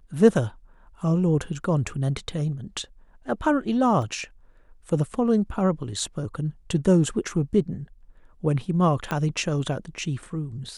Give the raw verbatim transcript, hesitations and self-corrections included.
Thither our Lord had gone to an entertainment, apparently large, for the following parable is spoken to those which were bidden, when he marked how they chose out the chief rooms.